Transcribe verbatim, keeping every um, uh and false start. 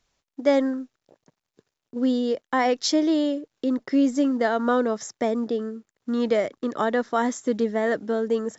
then we are actually increasing the amount of spending needed in order for us to develop buildings